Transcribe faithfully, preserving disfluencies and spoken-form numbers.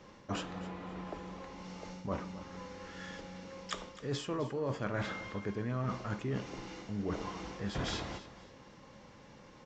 Bueno, eso lo puedo cerrar porque tenía aquí un hueco. Eso es.